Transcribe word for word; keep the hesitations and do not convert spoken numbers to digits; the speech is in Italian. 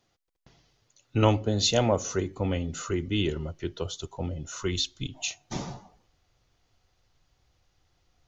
Non pensiamo a free come in free beer, ma piuttosto come in free speech.